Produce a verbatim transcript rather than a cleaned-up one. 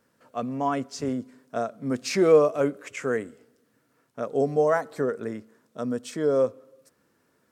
a mighty, uh, mature oak tree, uh, or more accurately, a mature